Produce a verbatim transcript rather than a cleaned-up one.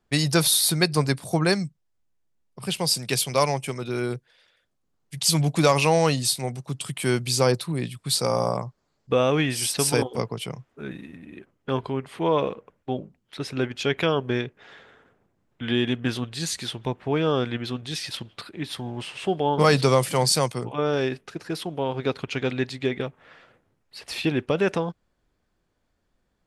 Mais ils doivent se mettre dans des problèmes. Après, je pense que c'est une question d'argent, tu vois, en mode, euh, vu qu'ils ont beaucoup d'argent, ils sont dans beaucoup de trucs euh, bizarres et tout, et du coup, ça, Bah oui, ça aide pas, justement. quoi, tu vois. Et, et encore une fois, bon, ça c'est l'avis de chacun, mais les, les maisons de disques, ils sont pas pour rien. Les maisons de disques, ils sont, tr- ils sont, sont sombres, hein. Ouais, Ils ils doivent sont, influencer un peu. ouais, très très sombres, hein. Regarde quand tu regardes Lady Gaga. Cette fille, elle est pas nette, hein.